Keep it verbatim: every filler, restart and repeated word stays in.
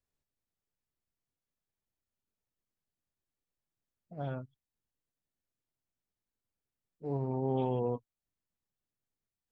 हाँ। ओ।